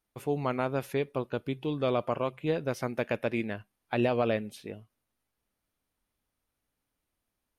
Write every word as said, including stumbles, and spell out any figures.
Que fou manada fer pel capítol de la parròquia de Santa Caterina, allà a València.